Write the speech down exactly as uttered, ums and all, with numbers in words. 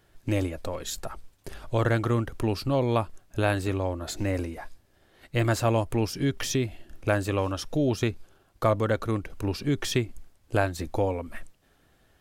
neljätoista. Orrengrund plus nolla, länsi-lounas neljä. Emäsalo plus yksi, länsi-lounas kuusi. Galbodegrund plus yksi, länsi kolme.